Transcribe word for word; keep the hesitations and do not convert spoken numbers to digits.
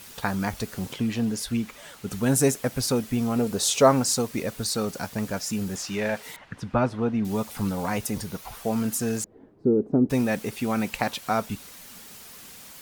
climactic conclusion this week, with Wednesday's episode being one of the strongest soapy episodes I think I've seen this year. It's buzzworthy work from the writing to the performances, so it's something that if you want to catch up, you